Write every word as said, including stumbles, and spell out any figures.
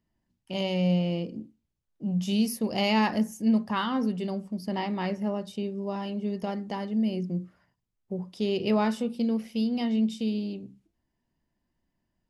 é, disso é, a- no caso de não funcionar, é mais relativo à individualidade mesmo. Porque eu acho que no fim a gente